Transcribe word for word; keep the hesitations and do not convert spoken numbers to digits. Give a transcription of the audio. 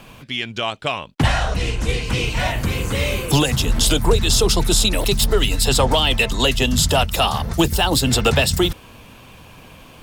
Champion dot com. Legends, the greatest social casino experience, has arrived at Legends dot com with thousands of the best free